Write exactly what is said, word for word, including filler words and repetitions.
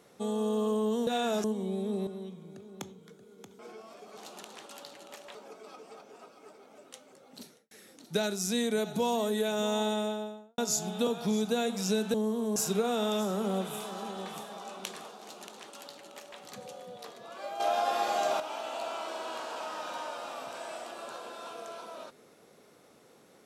در زیر پایم از دو کودک زده رفت،